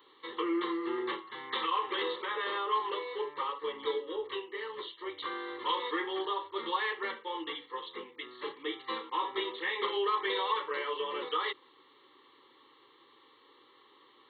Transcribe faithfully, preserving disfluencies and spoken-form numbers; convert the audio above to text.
I've been spat out on the footpath when you're walking down the street. I've dribbled off the glad wrap on defrosting bits of meat. I've been tangled up in eyebrows on a day.